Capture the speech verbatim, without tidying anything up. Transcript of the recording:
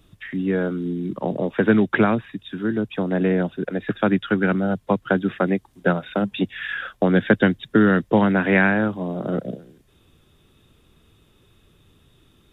Puis euh, on, on faisait nos classes, si tu veux, là, puis on allait, on, on essayait de faire des trucs vraiment pop radiophoniques ou dansants. Puis on a fait un petit peu un pas en arrière. Un,